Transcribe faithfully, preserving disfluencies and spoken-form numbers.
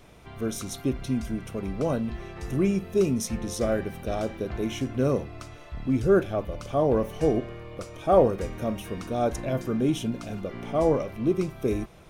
Verses fifteen through twenty-one, three things he desired of God that they should know. We heard how the power of hope, the power that comes from God's affirmation, and the power of living faith